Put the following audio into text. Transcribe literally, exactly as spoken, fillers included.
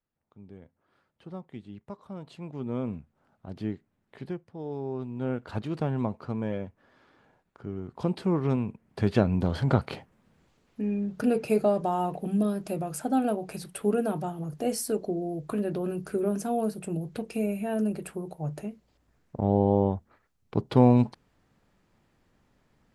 근데 초등학교 이제 입학하는 친구는 아직 휴대폰을 가지고 다닐 만큼의 그 컨트롤은 되지 않는다고 생각해. 음, 근데 걔가 막 엄마한테 막 사달라고 계속 조르나 봐. 막 떼쓰고. 그런데 너는 그런 상황에서 좀 어떻게 해야 하는 게 좋을 것 같아? 어, 보통